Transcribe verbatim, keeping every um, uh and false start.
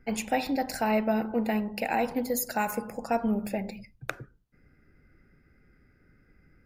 entsprechender Treiber und ein geeignetes Grafikprogramm notwendig.